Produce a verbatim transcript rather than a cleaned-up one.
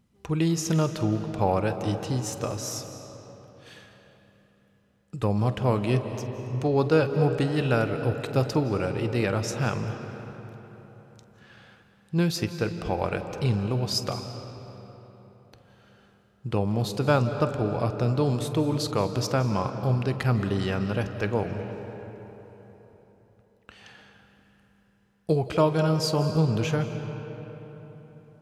Poliserna tog paret i tisdags. De har tagit både mobiler och datorer i deras hem. Nu sitter paret inlåsta. De måste vänta på att en domstol ska bestämma om det kan bli en rättegång. Åklagaren som undersöker